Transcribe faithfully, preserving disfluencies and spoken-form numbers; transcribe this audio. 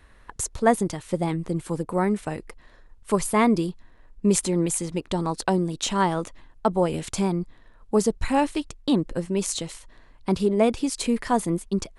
It's pleasanter for them than for the grown folk. For Sandy, Mister and Missus MacDonald's only child, a boy of ten, was a perfect imp of mischief, and he led his two cousins into